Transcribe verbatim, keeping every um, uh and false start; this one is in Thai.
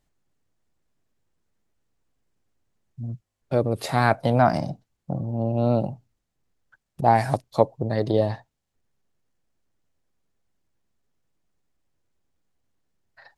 เพิ่มรสชาตินิดหน่อยอืมได้ครับขอบคุณไอเดีย